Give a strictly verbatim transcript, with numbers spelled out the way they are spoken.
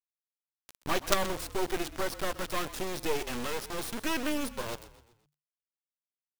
Mike Tomlin spoke at his press conference on Tuesday and let us know some good news, but